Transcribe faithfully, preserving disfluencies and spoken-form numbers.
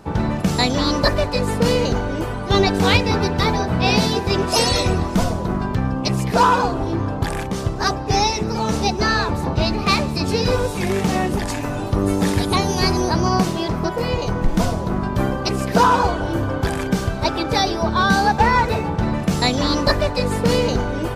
I mean, look at this thing. When I tried it without anything changed. It's cold. Up good corn Vietnam. It has the juice. I can't imagine a more beautiful thing. It's cold. I can tell you all about it. I mean, look at this thing.